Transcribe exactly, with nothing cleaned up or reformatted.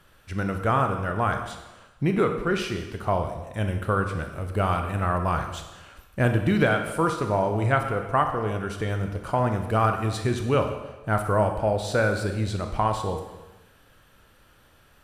of God in their lives. We need to appreciate the calling and encouragement of God in our lives. And to do that, first of all, we have to properly understand that the calling of God is his will. After all, Paul says that he's an apostle